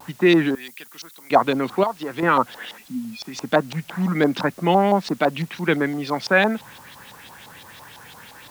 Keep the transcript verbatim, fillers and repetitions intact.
citer quelque chose comme Garden of Words, il y avait un, c'est, c'est pas du tout le même traitement, c'est pas du tout la même mise en scène.